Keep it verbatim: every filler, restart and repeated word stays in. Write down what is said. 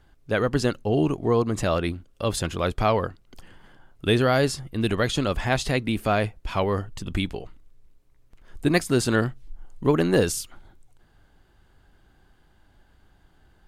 that represent old world mentality of centralized power. Laser eyes in the direction of hashtag DeFi power to the people. The next listener wrote in this.